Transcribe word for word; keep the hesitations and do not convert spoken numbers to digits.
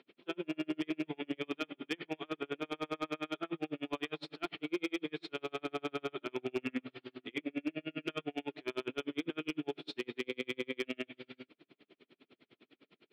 منهم يذبح أبناءهم ويستحيي نساءهم إنه كان من المفسدين